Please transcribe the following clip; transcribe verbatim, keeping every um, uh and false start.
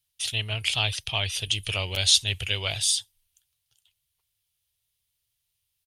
neu mewn llaeth poeth ydy brywes neu brywes.